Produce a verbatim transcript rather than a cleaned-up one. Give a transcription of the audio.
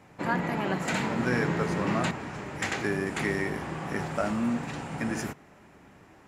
de personas este, que están en disciplina.